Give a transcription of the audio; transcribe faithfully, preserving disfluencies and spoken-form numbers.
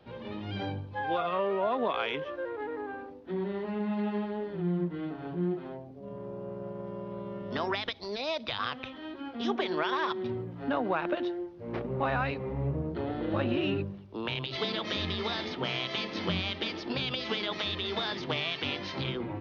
Well, all right. No rabbit in there, Doc. You've been robbed. No rabbit? Why, I... Why, he... Mammy's little baby loves rabbits, rabbits. Mammy's little baby loves rabbits, too.